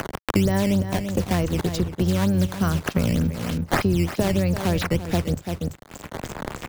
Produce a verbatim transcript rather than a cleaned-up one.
learning exercises which are beyond the classroom to further encourage their presence.